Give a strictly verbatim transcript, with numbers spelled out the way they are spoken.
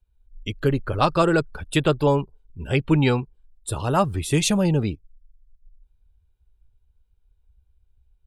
ఇక్కడి కళాకారుల ఖచ్చితత్వం, నైపుణ్యం చాలా విశేషమైనవి.